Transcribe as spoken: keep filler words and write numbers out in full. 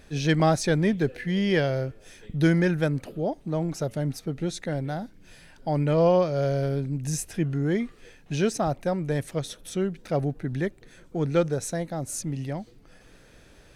J'ai mentionné depuis euh, deux mille vingt-trois, donc ça fait un petit peu plus qu'un an. On a euh, distribué, juste en termes d'infrastructures et de travaux publics, au-delà de cinquante-six millions.